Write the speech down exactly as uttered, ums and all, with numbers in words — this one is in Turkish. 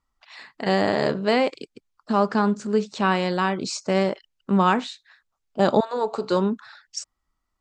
Eee, ve Çalkantılı Hikayeler işte var. Eee, onu okudum.